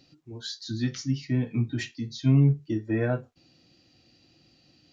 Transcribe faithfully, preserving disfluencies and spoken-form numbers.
muss zusätzliche Unterstützung gewährt